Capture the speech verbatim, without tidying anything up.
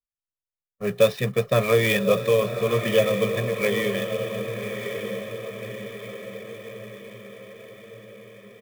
Ahorita siempre están reviviendo a todos, todos los villanos vuelven y reviven.